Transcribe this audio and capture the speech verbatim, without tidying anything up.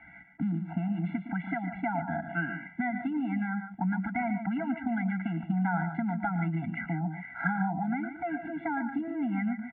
以前也是不售票的。是。那今年呢，我们不但不用出门就可以听到这么棒的演出。好，我们再介绍今年